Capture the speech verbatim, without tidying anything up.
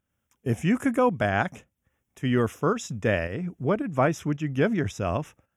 If you could go back to your first day, what advice would you give yourself